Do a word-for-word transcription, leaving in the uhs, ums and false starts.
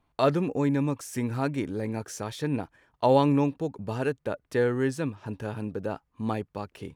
ꯑꯗꯨꯝ ꯑꯣꯏꯅꯃꯛ ꯁꯤꯡꯍꯒꯤ ꯂꯩꯉꯥꯛ ꯁꯥꯁꯟꯅ ꯑꯋꯥꯡ ꯅꯣꯡꯄꯣꯛ ꯚꯥꯔꯠꯇ ꯇꯦꯔꯣꯔꯤꯖꯝ ꯍꯟꯊꯍꯟꯕꯗ ꯃꯥꯏ ꯄꯥꯛꯈꯤ꯫